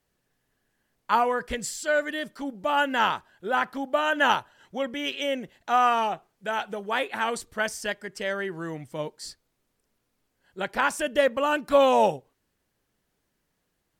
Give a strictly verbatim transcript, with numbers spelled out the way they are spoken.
Our conservative Cubana, La Cubana, will be in uh, the, the White House press secretary room, folks. La Casa de Blanco.